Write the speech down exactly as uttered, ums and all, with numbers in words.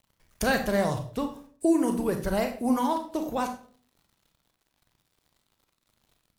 tre tre otto uno due tre uno otto quattro